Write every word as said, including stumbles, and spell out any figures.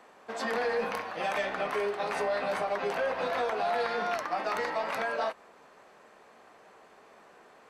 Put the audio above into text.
방송에서